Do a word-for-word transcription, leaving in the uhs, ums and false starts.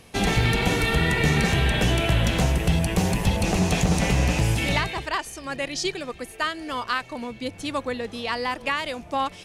Frassomo del Riciclo quest'anno ha come obiettivo quello di allargare un po'